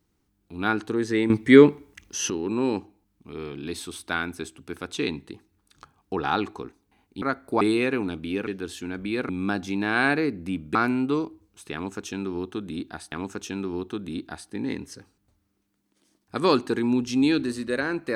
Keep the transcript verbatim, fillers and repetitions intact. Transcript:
Un altro esempio sono eh, le sostanze stupefacenti o l'alcol. Bere una birra, chiedersi una birra, immaginare di quando stiamo facendo voto di, stiamo facendo voto di astinenza. A volte il rimuginio desiderante